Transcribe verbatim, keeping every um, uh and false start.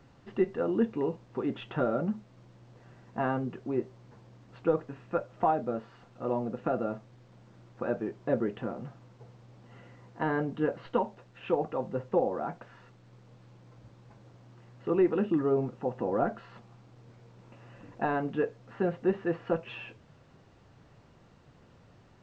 lift it a little for each turn, and we stroke the f fibers along the feather for every, every turn. And uh, stop short of the thorax, so leave a little room for thorax. And uh, since this is such